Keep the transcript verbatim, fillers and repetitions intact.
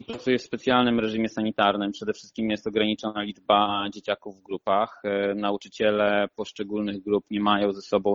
pracuje w specjalnym reżimie sanitarnym. Przede wszystkim jest ograniczona liczba dzieciaków w grupach. Nauczyciele poszczególnych grup nie mają ze sobą